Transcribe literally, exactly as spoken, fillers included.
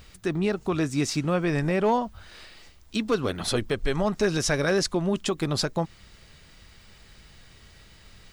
Este miércoles diecinueve de enero. Y pues bueno, soy Pepe Montes, les agradezco mucho que nos acompañen.